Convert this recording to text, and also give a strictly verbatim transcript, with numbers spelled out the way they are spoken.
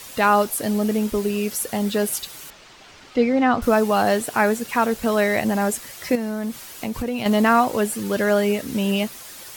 doubts and limiting beliefs and just figuring out who I was. I was a caterpillar and then I was a cocoon, and quitting In-N-Out was literally me